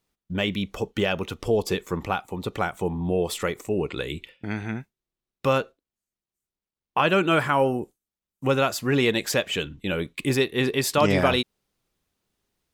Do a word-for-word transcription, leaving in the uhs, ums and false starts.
maybe put, be able to port it from platform to platform more straightforwardly. Mm-hmm. But I don't know how whether that's really an exception. You know, is it is, is Stardew yeah. Valley